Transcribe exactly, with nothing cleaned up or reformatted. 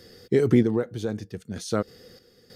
It'll be the representativeness. So